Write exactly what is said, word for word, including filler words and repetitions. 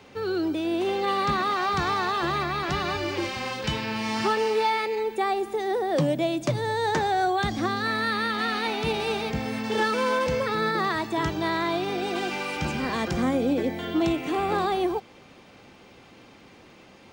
ดีงามคนเย็นใจซื่อได้ชื่อว่าไทยร้อนมาจากไหนชาติไทยไม่เคย